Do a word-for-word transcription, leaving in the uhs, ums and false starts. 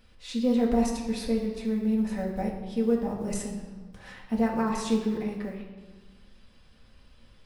She did her best to persuade him to remain with her, but he would not listen, and at last she grew angry.